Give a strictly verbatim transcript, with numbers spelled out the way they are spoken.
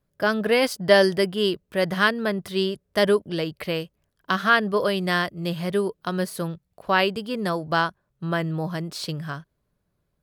ꯀꯪꯒ꯭ꯔꯦꯁ ꯗꯜꯗꯒꯤ ꯄ꯭ꯔꯙꯥꯟ ꯃꯟꯇ꯭ꯔꯤ ꯇꯔꯨꯛ ꯂꯩꯈ꯭ꯔꯦ, ꯑꯍꯥꯟꯕ ꯑꯣꯏꯅ ꯅꯦꯍꯔꯨ ꯑꯃꯁꯨꯡ ꯈ꯭ꯋꯥꯏꯗꯒꯤ ꯅꯧꯕ ꯃꯟꯃꯣꯍꯟ ꯁꯤꯡꯍ꯫